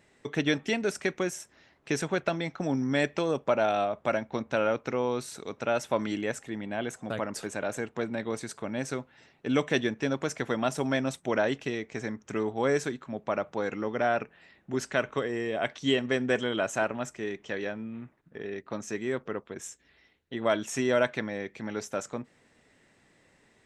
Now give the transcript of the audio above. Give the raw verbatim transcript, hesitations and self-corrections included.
Lo que yo entiendo es que pues que eso fue también como un método para, para encontrar a otros, otras familias criminales, como para Exacto. empezar a hacer pues negocios con eso. Es lo que yo entiendo pues que fue más o menos por ahí que, que se introdujo eso y como para poder lograr buscar co- eh, a quién venderle las armas que, que habían eh, conseguido, pero pues igual sí, ahora que me, que me lo estás contando